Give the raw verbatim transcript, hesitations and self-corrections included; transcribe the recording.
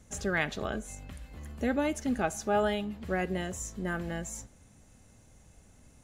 tarantulas. Their bites can cause swelling, redness, numbness,